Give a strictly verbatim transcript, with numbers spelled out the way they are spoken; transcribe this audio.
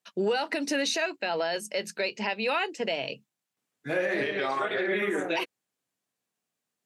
Welcome to the show, fellas. It's great to have you on today. Hey, hey Dawn.